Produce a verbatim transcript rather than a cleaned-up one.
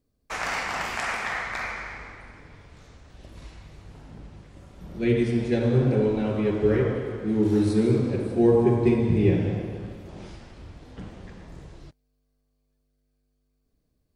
Ladies and gentlemen, there will now be a break. We will resume at four fifteen p m